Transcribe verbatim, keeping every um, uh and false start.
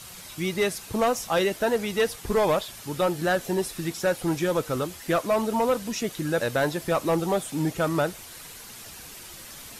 V D S Plus, ayrıca V D S Pro var. Buradan dilerseniz fiziksel sunucuya bakalım. Fiyatlandırmalar bu şekilde. E, bence fiyatlandırma mükemmel.